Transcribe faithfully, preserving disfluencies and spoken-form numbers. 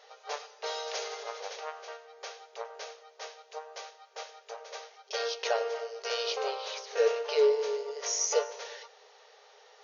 Ich kann dich nicht vergessen.